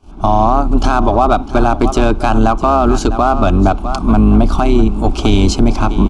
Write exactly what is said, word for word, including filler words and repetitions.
อ๋อคุณทาบอกว่าแบบเวลาไปเจอกันแล้วก็รู้สึกว่าเหมือนแบบมันไม่ค่อยโอเคใช่ไหมครับ